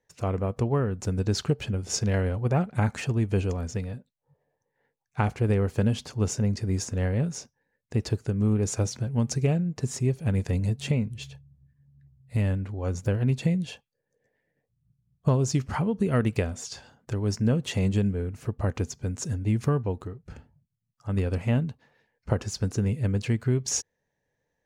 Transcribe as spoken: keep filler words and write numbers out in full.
thought about the words and the description of the scenario without actually visualizing it. After they were finished listening to these scenarios, they took the mood assessment once again to see if anything had changed. And was there any change? Well, as you've probably already guessed, there was no change in mood for participants in the verbal group. On the other hand, participants in the imagery groups